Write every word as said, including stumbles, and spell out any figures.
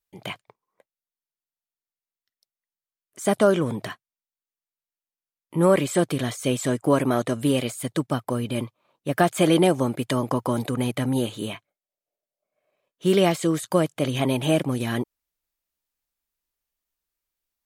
Satoi lunta. Nuori sotilas seisoi kuorma-auton vieressä tupakoiden ja katseli neuvonpitoon kokoontuneita miehiä. Hiljaisuus koetteli hänen hermojaan